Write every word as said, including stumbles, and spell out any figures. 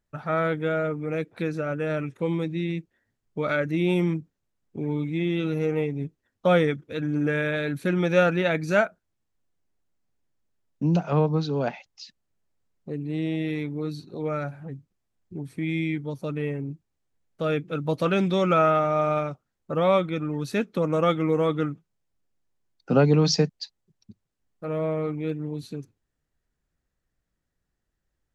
حاجة بركز عليها الكوميدي وقديم وجيل هنيدي. طيب ال- الفيلم ده ليه أجزاء؟ لا، هو جزء واحد. ليه جزء واحد وفي بطلين. طيب البطلين دول آه، راجل وست ولا راجل وراجل؟ راجل وست. راجل وست.